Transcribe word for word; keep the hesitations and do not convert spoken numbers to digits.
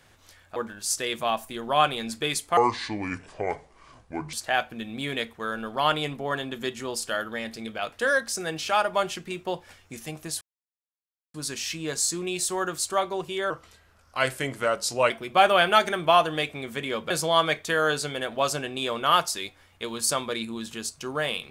in order to stave off the Iranians based partially upon what just happened in Munich, where an Iranian-born individual started ranting about Turks and then shot a bunch of people. You think this was a Shia-Sunni sort of struggle here? I think that's likely. By the way, I'm not going to bother making a video about Islamic terrorism, and it wasn't a neo-Nazi. It was somebody who was just deranged.